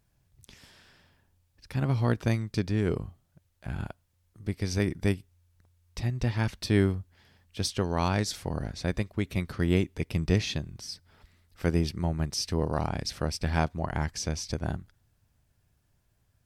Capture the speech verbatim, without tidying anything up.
it's kind of a hard thing to do uh, because they, they tend to have to just arise for us. I think we can create the conditions for these moments to arise, for us to have more access to them.